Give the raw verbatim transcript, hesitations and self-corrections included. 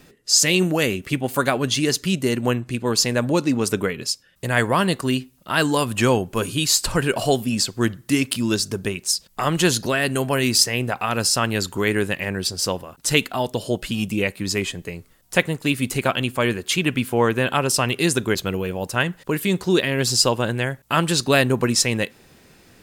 Same way people forgot what G S P did when people were saying that Woodley was the greatest. And ironically, I love Joe, but he started all these ridiculous debates. I'm just glad nobody's saying that Adesanya is greater than Anderson Silva. Take out the whole P E D accusation thing. Technically, if you take out any fighter that cheated before, then Adesanya is the greatest middleweight of all time. But if you include Anderson Silva in there, I'm just glad nobody's saying that